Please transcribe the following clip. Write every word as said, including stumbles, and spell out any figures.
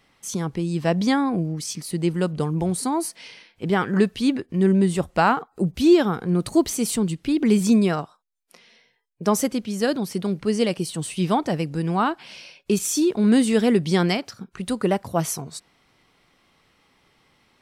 Si un pays va bien ou s'il se développe dans le bon sens, eh bien, le P I B ne le mesure pas, ou pire, notre obsession du P I B les ignore. Dans cet épisode, on s'est donc posé la question suivante avec Benoît, et si on mesurait le bien-être plutôt que la croissance ?